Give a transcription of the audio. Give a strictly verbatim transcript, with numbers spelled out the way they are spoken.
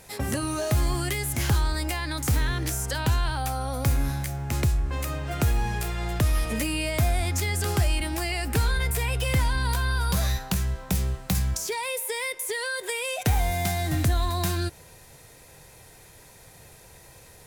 The road is calling, got no time to stall. The edge is waiting, we're gonna take it all. Chase it to the end. Don't